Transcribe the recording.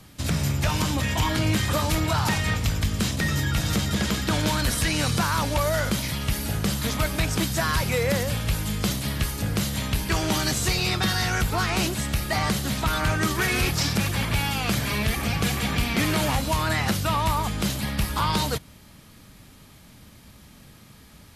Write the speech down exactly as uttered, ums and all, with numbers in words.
Don't let my phone grow up. Don't wanna see about work, cause work makes me tired. Don't wanna see about airplanes that are far out of reach. You know I wanna have all, all the